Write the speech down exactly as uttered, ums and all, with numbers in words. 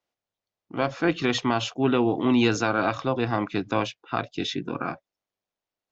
و فکرش مشغوله و اون یه ذره اخلاقی هم که داشت پر کشید و رفت.